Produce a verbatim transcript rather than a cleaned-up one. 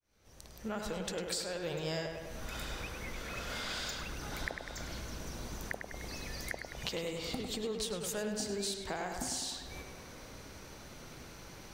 Nothing too exciting yet. Okay, you can build some fences, paths.